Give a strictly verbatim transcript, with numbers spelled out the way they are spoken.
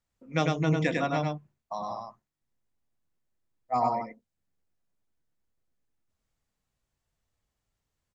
nâng nâng trình lên không? Ờ. Rồi